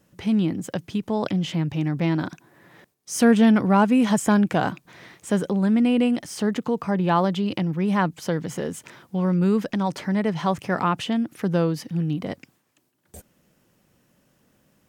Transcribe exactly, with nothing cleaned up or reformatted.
opinions of people in Champaign-Urbana. Surgeon Ravi Hasanka says eliminating surgical cardiology and rehab services will remove an alternative healthcare option for those who need it.